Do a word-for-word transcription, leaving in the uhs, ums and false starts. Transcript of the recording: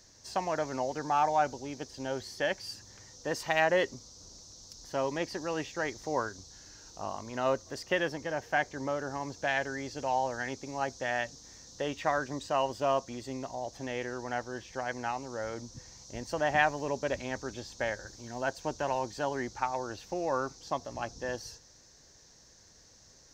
somewhat of an older model. I believe it's an oh six. This had it, so it makes it really straightforward. Um, you know, this kit isn't going to affect your motorhome's batteries at all or anything like that. They charge themselves up using the alternator whenever it's driving down the road. And so they have a little bit of amperage to spare. You know, that's what that auxiliary power is for, something like this.